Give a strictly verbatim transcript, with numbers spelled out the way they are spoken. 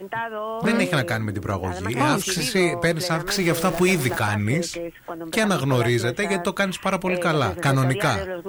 Δεν έχει να κάνει με την προαγωγή. Η αύξηση, παίρνεις αύξηση για αυτά που ήδη κάνεις και αναγνωρίζεται γιατί το κάνεις πάρα πολύ καλά, κανονικά.